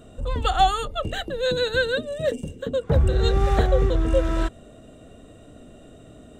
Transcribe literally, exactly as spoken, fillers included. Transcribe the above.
Mau.